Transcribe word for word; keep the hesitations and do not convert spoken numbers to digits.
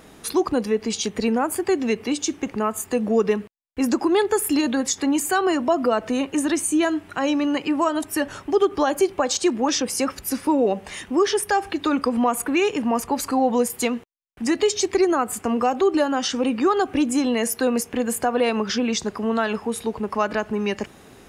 Слуг на две тысячи тринадцатый — две тысячи пятнадцатый годы. Из документа следует, что не самые богатые из россиян, а именно ивановцы, будут платить почти больше всех в ЦФО. Выше ставки только в Москве и в Московской области. В две тысячи тринадцатом году для нашего региона предельная стоимость предоставляемых жилищно-коммунальных услуг на квадратный метр